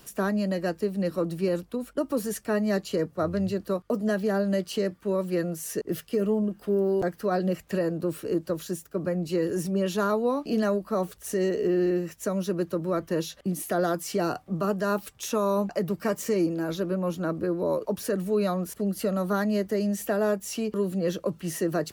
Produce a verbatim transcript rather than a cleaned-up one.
stanie negatywnych odwiertów do pozyskania ciepła. Będzie to odnawialne ciepło, więc w kierunku aktualnych trendów to wszystko będzie zmierzało i naukowcy chcą, żeby to była też instalacja badawczo-edukacyjna, żeby można było, obserwując funkcjonowanie tej instalacji, również opisywać